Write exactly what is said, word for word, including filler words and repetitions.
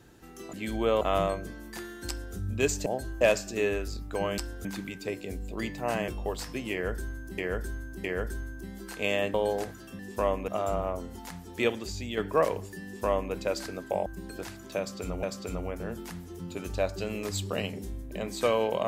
you will, um, this test is going to be taken three times in the course of the year, here, here, and you'll from the, um, be able to see your growth from the test in the fall to the test in the west in the winter to the test in the spring. And so